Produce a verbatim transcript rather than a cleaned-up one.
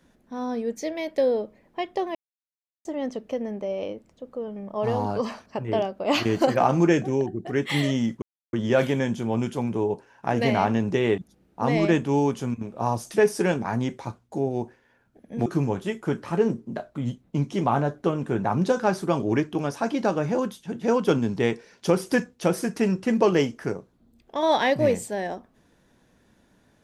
아, 요즘에도 활동을 했으면 좋겠는데 조금 어려운 아, 것 네. 같더라고요. 네, 제가 아무래도 그 브리트니 그 이야기는 좀 어느 정도 알긴 네, 아는데 네, 아무래도 좀 아, 스트레스를 많이 받고 뭐 음, 그 뭐지? 그 다른 나- 그 이- 인기 많았던 그 남자 가수랑 오랫동안 사귀다가 헤어 헤어졌는데 저스트 저스틴 팀버레이크. 어, 알고 네. 있어요.